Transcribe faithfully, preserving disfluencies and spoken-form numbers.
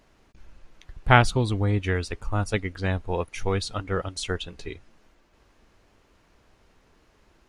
Pascal's wager is a classic example of choice under uncertainty.